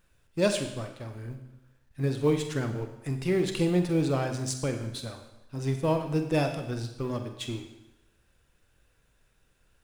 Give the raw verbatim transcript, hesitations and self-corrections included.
"Yes," replied Calhoun, and his voice trembled, and tears came into his eyes in spite of himself, as he thought of the death of his beloved chief.